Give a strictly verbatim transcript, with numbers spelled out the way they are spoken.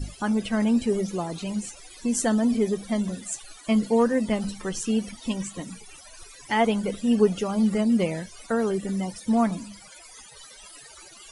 On returning to his lodgings, he summoned his attendants, and ordered them to proceed to Kingston, adding that he would join them there early the next morning.